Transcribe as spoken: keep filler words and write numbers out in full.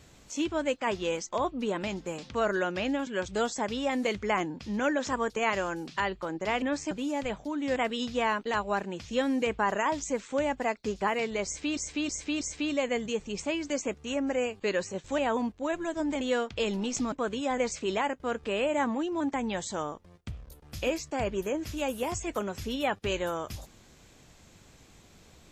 Chivo de Calles, obviamente, por lo menos los dos sabían del plan, no lo sabotearon, al contrario. Ese día de Julio Gravilla, la guarnición de Parral se fue a practicar el desfile del dieciséis de septiembre, pero se fue a un pueblo donde yo, él mismo podía desfilar porque era muy montañoso. Esta evidencia ya se conocía, pero